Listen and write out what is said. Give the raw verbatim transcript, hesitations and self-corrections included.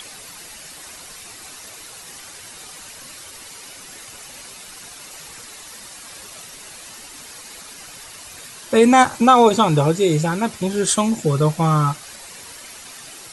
哎，那那我想了解一下，那平时生活的话，